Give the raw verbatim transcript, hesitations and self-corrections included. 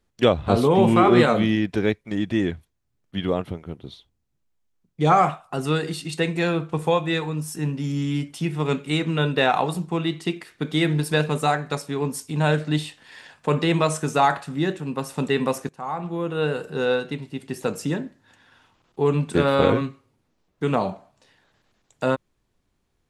Ja, hast Hallo du Fabian. irgendwie direkt eine Idee, wie du anfangen könntest? Ja, also ich, ich denke, bevor wir uns in die tieferen Ebenen der Außenpolitik begeben, müssen wir erstmal sagen, dass wir uns inhaltlich von dem, was gesagt wird und was von dem, was getan wurde, äh, definitiv distanzieren. Auf Und jeden Fall. ähm, genau.